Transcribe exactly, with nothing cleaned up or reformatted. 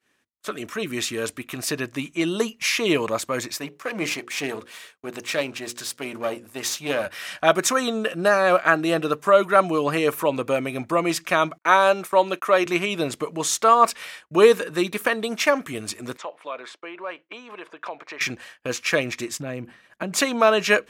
certainly in previous years, be considered the Elite Shield. I suppose it's the Premiership Shield with the changes to Speedway this year. Uh, between now and the end of the programme, we'll hear from the Birmingham Brummies camp and from the Cradley Heathens, but we'll start with the defending champions in the top flight of Speedway, even if the competition has changed its name. And team manager